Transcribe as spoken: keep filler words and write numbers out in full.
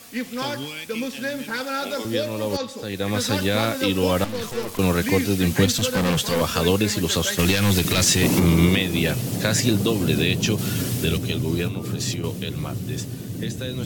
El gobierno laborista irá más allá y lo hará mejor con los recortes de impuestos para los trabajadores y los australianos de clase media, casi el doble, de hecho, de lo que el gobierno ofreció el martes. Esta es nuestra